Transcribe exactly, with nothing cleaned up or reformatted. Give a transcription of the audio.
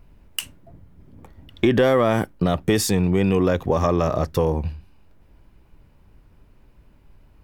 Idara na person wey no like wahala at all.